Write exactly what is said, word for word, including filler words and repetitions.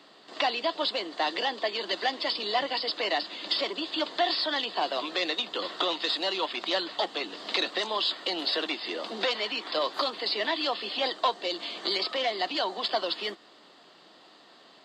Calidad postventa, gran taller de planchas sin largas esperas, servicio personalizado. Benedito, concesionario oficial Opel. Crecemos en servicio. Benedito, concesionario oficial Opel. Le espera en la vía Augusta doscientos.